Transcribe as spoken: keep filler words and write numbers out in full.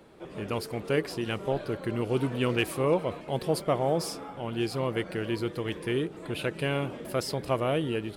Et dans ce contexte, il importe que nous redoublions d'efforts en transparence, en liaison avec les autorités, que chacun fasse son travail. Il y a du